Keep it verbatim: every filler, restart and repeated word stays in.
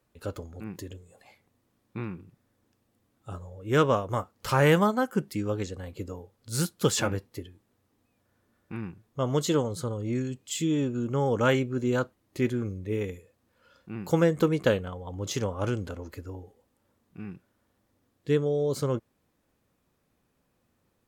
かと思ってるんよね。うん。うん、あの、いわば、まあ、絶え間なくっていうわけじゃないけど、ずっと喋ってる。うん。まあもちろんその YouTube のライブでやってるんで、うん、コメントみたいなのはもちろんあるんだろうけど、うん。でも、その、